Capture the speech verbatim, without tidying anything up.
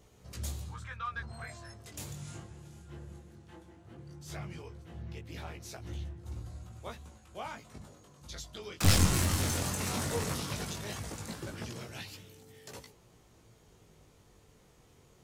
Busquen dónde cubrirse. Samuel, get behind somebody. What? Why? Just do it. Oh, shit. Are you all right?